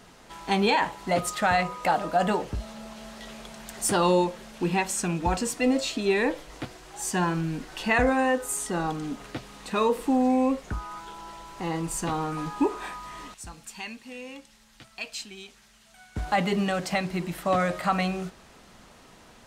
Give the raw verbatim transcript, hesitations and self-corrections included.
And yeah, let's try gado-gado. So we have some water spinach here, some carrots, some tofu, and some, whew, some tempeh. Actually, I didn't know tempeh before coming